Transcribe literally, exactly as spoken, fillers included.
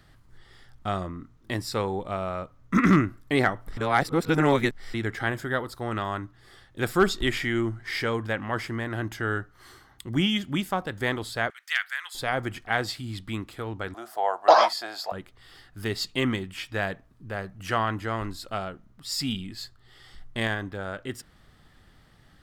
Um, and so, uh, anyhow, the last most of the novel, they're trying to figure out what's going on. The first issue showed that Martian Manhunter, we we thought that Vandal Savage, yeah, Vandal Savage, as he's being killed by Luthor, releases like this image that that John Jones uh, sees, and uh, it's